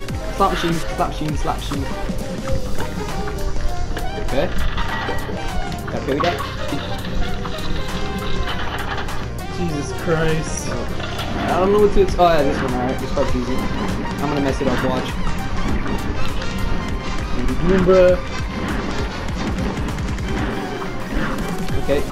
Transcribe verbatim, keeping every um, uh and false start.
Slap machine, slap machine, slap machine. Okay. Okay, we got. Jesus Christ. Oh. I don't know what to. Oh yeah, this one. Alright, this part's easy. I'm gonna mess it up. Watch. Bruh. Okay.